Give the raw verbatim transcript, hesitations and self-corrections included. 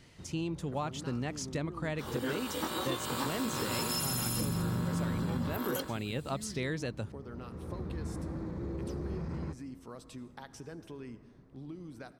team to watch the next Democratic debate. That's Wednesday on October, sorry, November twentieth, upstairs at the... Or they're not focused. It's really easy for us to accidentally lose that